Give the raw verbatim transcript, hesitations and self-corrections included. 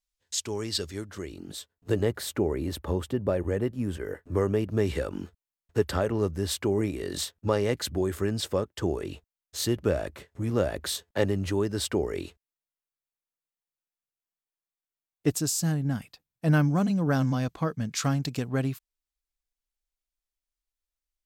Stories of your dreams. The next story is posted by Reddit user Mermaid Mayhem. The title of this story is My Ex-Boyfriend's Fuck Toy. Sit back, relax, and enjoy the story. It's a Saturday night, and I'm running around my apartment trying to get ready.